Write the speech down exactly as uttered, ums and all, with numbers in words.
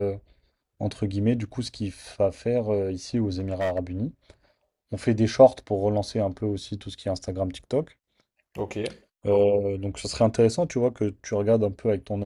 euh, entre guillemets, du coup, ce qu'il va faire euh, ici aux Émirats Arabes Unis. On fait des shorts pour relancer un peu aussi tout ce qui est Instagram, TikTok. Ok. Euh, donc, ce serait intéressant, tu vois, que tu regardes un peu avec ton